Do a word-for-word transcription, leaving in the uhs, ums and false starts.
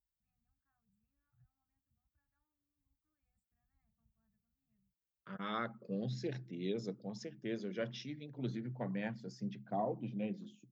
Vender um caldinho é um momento bom para dar um lucro extra, né? Concorda comigo? Ah, com certeza, com certeza. Eu já tive inclusive comércio, assim, de caldos, né, de